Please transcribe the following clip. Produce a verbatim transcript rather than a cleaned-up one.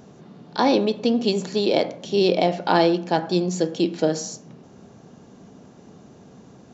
I Am meeting Kinsley At K F I Karting Circuit First